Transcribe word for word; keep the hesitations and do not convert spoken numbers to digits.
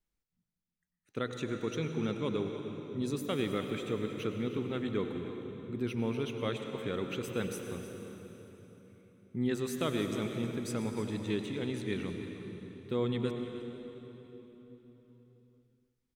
W trakcie wypoczynku nad wodą nie zostawiaj wartościowych przedmiotów na widoku, gdyż możesz paść ofiarą przestępstwa. Nie zostawiaj w zamkniętym samochodzie dzieci ani zwierząt. To niebezpieczne.